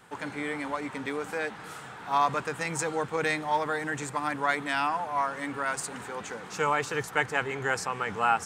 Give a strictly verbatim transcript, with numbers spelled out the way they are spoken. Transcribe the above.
computing and what you can do with it. Uh, but the things that we're putting all of our energies behind right now are ingress and field trip. So I should expect to have ingress on my glass